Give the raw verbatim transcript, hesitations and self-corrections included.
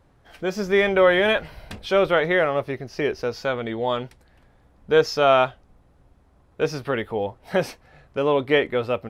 This is the indoor unit. It shows right here, I don't know if you can see it, it says seventy-one. This, uh, this is pretty cool. The little gate goes up and